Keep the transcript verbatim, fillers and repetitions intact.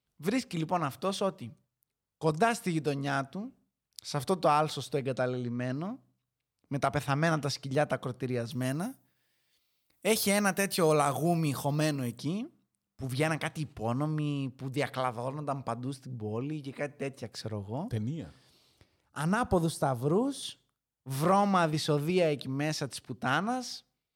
Βρίσκει λοιπόν αυτός ότι κοντά στη γειτονιά του, σε αυτό το άλσος το εγκαταλελειμμένο, με τα πεθαμένα τα σκυλιά τα ακροτηριασμένα, έχει ένα τέτοιο λαγούμι χωμένο εκεί, που βγαίναν κάτι υπόνομοι, που διακλαδώνονταν παντού στην πόλη και κάτι τέτοια, ξέρω εγώ. Ταινία. Ανάποδους σταυρούς, βρώμα δυσοδεία εκεί μέσα της πουτάνας,